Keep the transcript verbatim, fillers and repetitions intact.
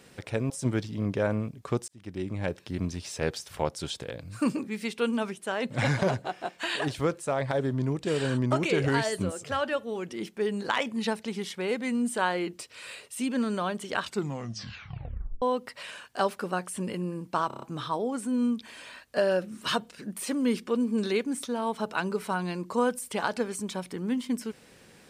erkennt, würde ich Ihnen gern kurz die Gelegenheit geben, sich selbst vorzustellen. Wie viele Stunden habe ich Zeit? Ich würde sagen, halbe Minute oder eine Minute okay, höchstens. Also, Claudia Roth, ich bin leidenschaftliche Schwäbin seit siebenundneunzig, achtundneunzig. Aufgewachsen in Babenhausen, äh, habe einen ziemlich bunten Lebenslauf, habe angefangen, kurz Theaterwissenschaft in München zu